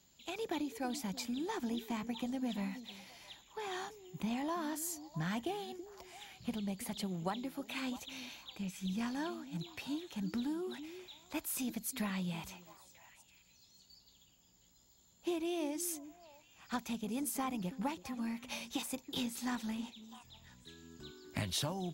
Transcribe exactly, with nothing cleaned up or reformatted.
Anybody throw such lovely fabric in the river, well, their loss, my gain. It'll make such a wonderful kite. There's yellow and pink and blue. Let's see if it's dry yet. It is. I'll take it inside and get right to work. Yes, it is lovely. And so